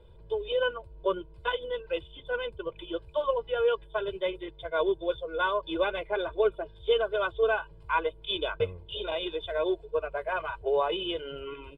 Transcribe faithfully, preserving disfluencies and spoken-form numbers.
tuvieran container precisamente, porque yo todos los días veo que salen de ahí de Chacabuco por esos lados y van a dejar las bolsas llenas de basura a la esquina, de esquina ahí de Chacabuco con Atacama, o ahí en